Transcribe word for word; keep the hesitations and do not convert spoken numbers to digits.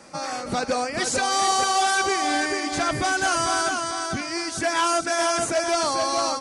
فدای شاه بی کفنم پیش همه صدا